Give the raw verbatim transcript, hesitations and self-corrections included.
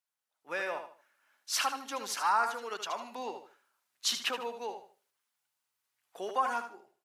왜요? 삼중 사중으로 전부 지켜보고 고발하고